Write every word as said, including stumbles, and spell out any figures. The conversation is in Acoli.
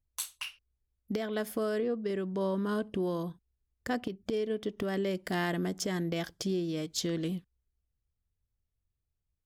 Dek lapori obedo bor ma otwo ka kitedo tutwalle i kare ma can dek tye iye acoli.